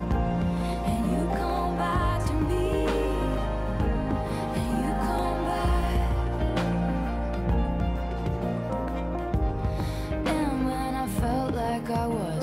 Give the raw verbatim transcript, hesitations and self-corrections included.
and you come back to me, and you come back. And when I felt like I was